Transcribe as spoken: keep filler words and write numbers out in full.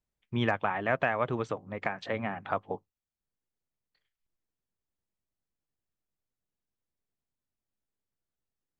มีหลากหลายแล้วแต่วัตถุประสงค์ในการใช้งานครับผม